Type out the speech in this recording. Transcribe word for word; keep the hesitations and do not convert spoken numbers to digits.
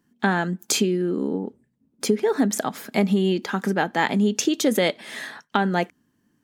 um, to to heal himself. And he talks about that, and he teaches it on like